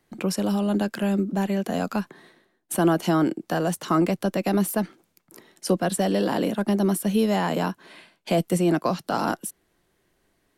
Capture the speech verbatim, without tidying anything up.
Drusilla Hollander Grönbergiltä, joka sanoi, että he on tällaista hanketta tekemässä Supercellillä, eli rakentamassa hiveä, ja he etti siinä kohtaa